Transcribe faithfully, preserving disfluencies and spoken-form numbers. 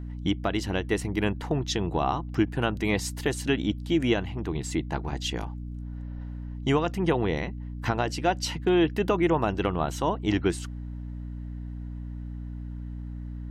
이빨이 자랄 때 생기는 통증과 불편함 등의 스트레스를 잊기 위한 행동일 수 있다고 하지요. 이와 같은 경우에 강아지가 책을 뜯어기로 만들어 놔서 읽을 수